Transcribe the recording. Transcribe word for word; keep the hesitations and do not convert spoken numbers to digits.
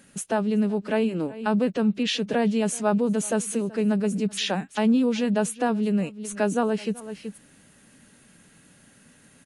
доставлены в Украину. Об этом пишет Радио Свобода со ссылкой на Госдеп США. Они уже доставлены, сказал офицер.